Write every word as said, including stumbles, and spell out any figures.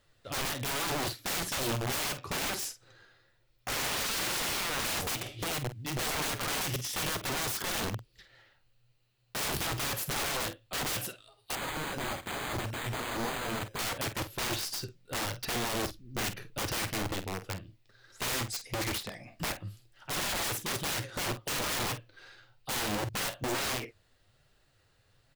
on that guy who's facing him right up close. He did that crazy shit up the whole screen. I think that's not it. Oh, that's at the first uh, Tails like attacking people thing. That's interesting. Yeah. I don't know if it's supposed to be like, um, but right.